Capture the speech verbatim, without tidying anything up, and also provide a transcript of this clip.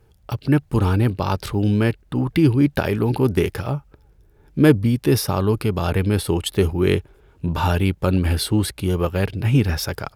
اپنے پرانے bath room میں ٹوٹی ہوئی ٹائلوں کو دیکھا، میں بیتے سالوں کے بارے میں سوچتے ہوئے بھاری پن محسوس کیے بغیر نہیں رہ سکا۔